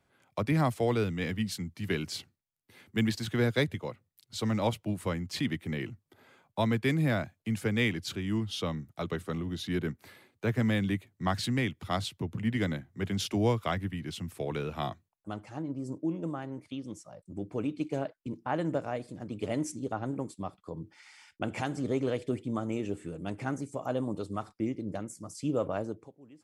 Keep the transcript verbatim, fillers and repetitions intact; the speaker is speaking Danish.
Og det har forlaget med avisen Die Welt. Men hvis det skal være rigtig godt, så har man også brug for en tv-kanal. Og med den her infernale trio, som Albrecht von Lucke siger det, der kan man lægge maksimalt pres på politikerne med den store rækkevidde, som forlaget har. Man kann in diesen ungemeinen Krisenzeiten, wo Politiker in allen Bereichen an die Grenzen ihrer Handlungsmacht kommen, man kann sie regelrecht durch die Manege führen. Man kann sie vor allem, und das macht Bild in ganz massiver Weise, populist.